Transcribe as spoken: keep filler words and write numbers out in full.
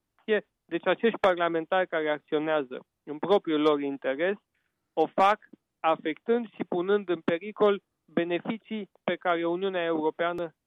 Deci acești parlamentari care acționează în propriul lor interes o fac afectând și punând în pericol beneficii pe care Uniunea Europeană